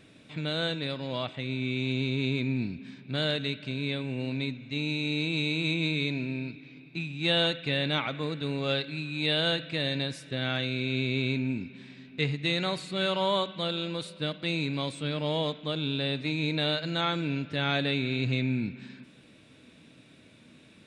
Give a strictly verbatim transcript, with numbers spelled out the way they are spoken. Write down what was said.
الرحمن الرحيم مالك يوم الدين إياك نعبد وإياك نستعين اهدنا الصراط المستقيم صراط الذين أنعمت عليهم